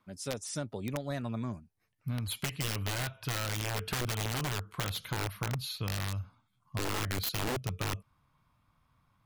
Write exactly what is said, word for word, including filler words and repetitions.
It's that simple. You don't land on the moon. And speaking of that, uh, you attended another press conference uh, on August seventh about